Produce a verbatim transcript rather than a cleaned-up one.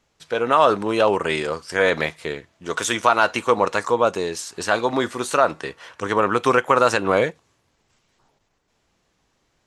Pero no, es muy aburrido, créeme que yo que soy fanático de Mortal Kombat es, es algo muy frustrante. Porque, por ejemplo, ¿tú recuerdas el nueve?